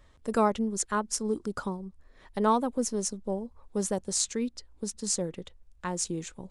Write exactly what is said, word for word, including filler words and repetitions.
The garden was absolutely calm, and all that was visible was that the street was deserted, as usual.